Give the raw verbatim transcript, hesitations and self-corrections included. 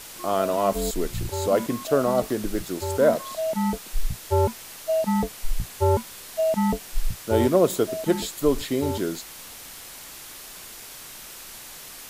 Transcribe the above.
on-off switches, so I can turn off individual steps. Now you notice that the pitch still changes